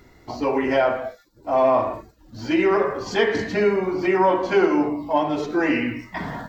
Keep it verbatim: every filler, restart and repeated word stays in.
So we have uh, zero, six two zero two on the screen.